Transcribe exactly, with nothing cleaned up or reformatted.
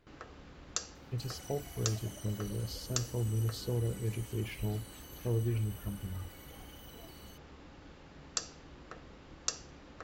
It is operated by the West Central Minnesota Educational Television Company.